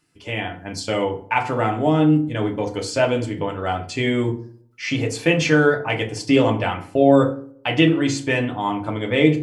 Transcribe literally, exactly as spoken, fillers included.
we can. And so after round one, you know, we both go sevens. We go into round two. She hits Fincher. I get the steal. I'm down four. I didn't respin on Coming of Age.